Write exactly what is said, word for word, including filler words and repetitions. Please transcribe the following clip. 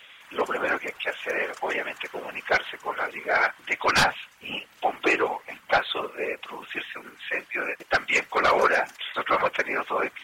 lo primero que hay que hacer es obviamente comunicarse con la brigada de CONAS, y bombero en caso de producirse un incendio también colabora. Nosotros hemos tenido dos